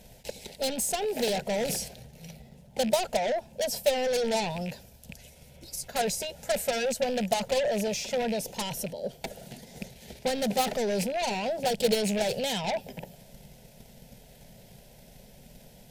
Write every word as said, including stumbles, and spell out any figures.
In some vehicles, the buckle is fairly long. This car seat prefers when the buckle is as short as possible. When the buckle is long, like it is right now,